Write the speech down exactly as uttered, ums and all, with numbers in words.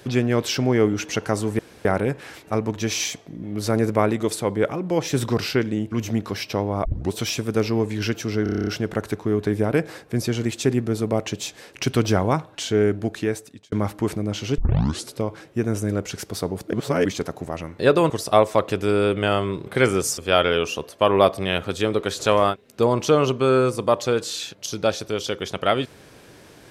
ludzie nie otrzymują już przekazu wiary, albo gdzieś zaniedbali go w sobie, albo się zgorszyli ludźmi Kościoła, bo coś się wydarzyło w ich życiu, że już nie praktykują tej wiary. Więc jeżeli chcieliby zobaczyć, czy to działa, czy Bóg jest i czy ma wpływ na nasze życie, jest to jeden z najlepszych sposobów. Oczywiście tak uważam. Ja dołączyłem kurs Alfa, kiedy miałem kryzys wiary, już od paru lat nie chodziłem do kościoła. Dołączyłem, żeby zobaczyć, czy da się to jeszcze jakoś naprawić.